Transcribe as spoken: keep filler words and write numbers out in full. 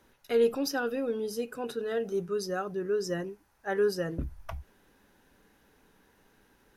Elle est conservée au musée cantonal des beaux-arts de Lausanne, à Lausanne.